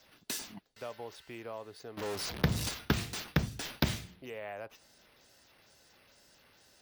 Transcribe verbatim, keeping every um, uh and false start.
Double speed all the cymbals. Yeah, that's